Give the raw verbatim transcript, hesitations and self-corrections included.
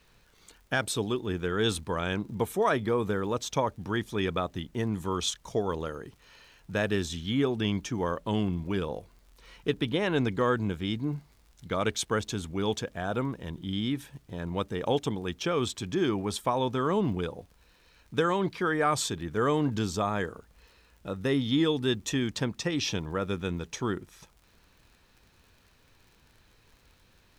Absolutely there is, Brian. Before I go there, let's talk briefly about the inverse corollary. That is yielding to our own will. It began in the Garden of Eden. God expressed his will to Adam and Eve, and what they ultimately chose to do was follow their own will, their own curiosity, their own desire. Uh, they yielded to temptation rather than the truth.